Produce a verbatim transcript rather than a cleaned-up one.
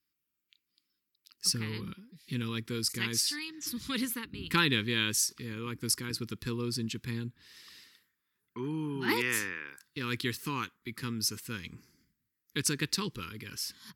So, okay. uh, you know, like those guys. Sex dreams? What does that mean? Kind of, yes. Yeah, like those guys with the pillows in Japan. Ooh, what? yeah. Yeah, like your thought becomes a thing. It's like a tulpa, I guess.